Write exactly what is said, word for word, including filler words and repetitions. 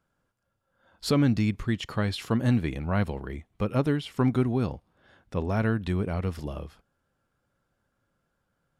Some indeed preach Christ from envy and rivalry, but others from goodwill. The latter do it out of love.